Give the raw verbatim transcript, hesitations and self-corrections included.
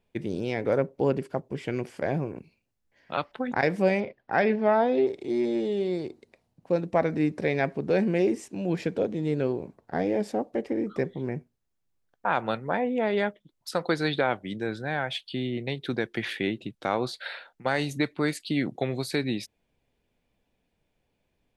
Sim, agora, porra, de ficar puxando ferro, mano. Ah, pô. Aí vai, aí vai e quando para de treinar por dois meses, murcha todinho de novo. Aí é só perda de tempo mesmo. Ah, mano, mas aí é- são coisas da vida, né? Acho que nem tudo é perfeito e tal. Mas depois que, como você disse,